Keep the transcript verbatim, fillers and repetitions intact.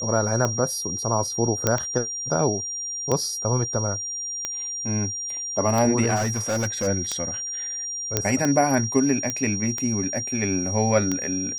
ورق العنب بس ولسان عصفور وفراخ كده و- بص تمام التمام. امم طب انا قول عندي انت. عايز اسالك سؤال الصراحه. اسأل. بعيدا بقى عن كل الاكل البيتي والاكل اللي هو